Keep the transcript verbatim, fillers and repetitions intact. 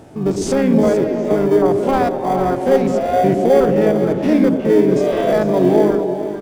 The same way when we are flat on our face before Him, the King of Kings and the Lord